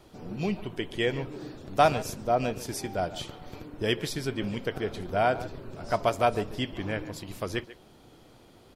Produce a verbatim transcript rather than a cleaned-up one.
muito pequeno da necessidade. E aí precisa de muita criatividade, a capacidade da equipe, né, conseguir fazer